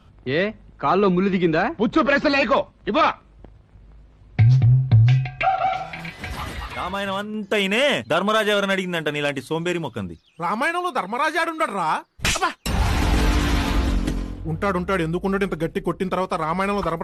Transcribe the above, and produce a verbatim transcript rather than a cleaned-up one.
ఏ కాల్లో ముళ్ళు దిగిందా? పుచ్చు ప్రశ్న లేకో ఇవ్వ. రామాయణం అంతా అయినే ధర్మరాజు ఎవరని అడిగిందంట నీలాంటి సోంబేరి మొక్కంది. రామాయణంలో ధర్మరాజు ఆడుంటాడు రా. ఉంటాడు ఉంటాడు ఎందుకు ఉండడు? ఇంత గట్టి కొట్టిన తర్వాత రామాయణంలో ధర్మ